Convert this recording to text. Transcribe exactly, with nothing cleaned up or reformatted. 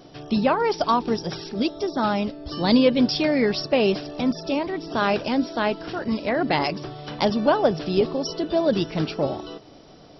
The Yaris offers a sleek design, plenty of interior space, and standard side and side curtain airbags, as well as vehicle stability control.